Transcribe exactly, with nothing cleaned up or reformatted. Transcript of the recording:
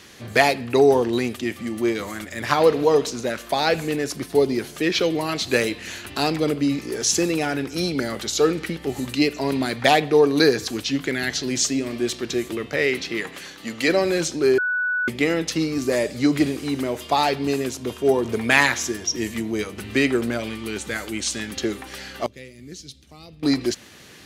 backdoor link, if you will. And, and how it works is that five minutes before the official launch date, I'm going to be sending out an email to certain people who get on my backdoor list, which you can actually see on this particular page here. You get on this list, it guarantees that you'll get an email five minutes before the masses, if you will, the bigger mailing list that we send to. Okay, and this is probably the